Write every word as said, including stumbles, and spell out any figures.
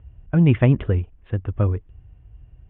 "Only faintly," said the Poet.